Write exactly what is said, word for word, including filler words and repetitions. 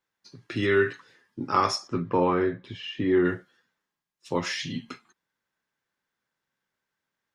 appeared and asked the boy to shear for sheep.